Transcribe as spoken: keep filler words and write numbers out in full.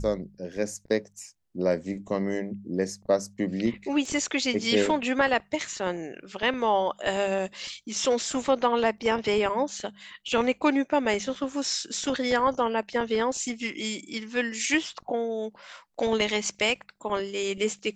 personnes respectent la vie commune, l'espace public Oui, c'est ce que j'ai et dit. Ils font que... du mal à personne, vraiment. Euh, ils sont souvent dans la bienveillance. J'en ai connu pas mal. Ils sont souvent sou- souriants dans la bienveillance. Ils, ils- ils veulent juste qu'on qu'on les respecte, qu'on les laisse